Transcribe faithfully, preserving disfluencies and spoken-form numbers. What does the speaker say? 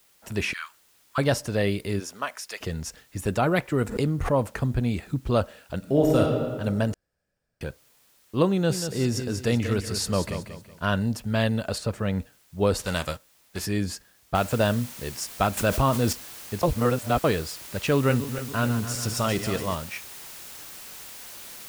to the show. My guest today is Max Dickens. He's the director of improv company Hoopla, an author and a mentor. Loneliness is as dangerous as smoking, and men are suffering worse than ever. This is bad for them, it's bad for their partners, it's also for their employers, their children, and society at large.